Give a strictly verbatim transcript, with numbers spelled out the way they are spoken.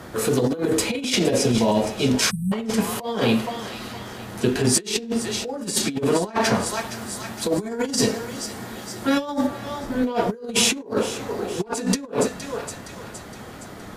for the limitation that's involved in trying to find the position or the speed of an electron. So where is it? Well, I'm not really sure. What's it doing?